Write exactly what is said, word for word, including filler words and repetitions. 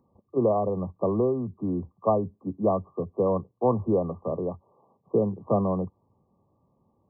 Yle Areenasta löytyy kaikki jaksot. Se on, on hieno sarja. Sen sanon, että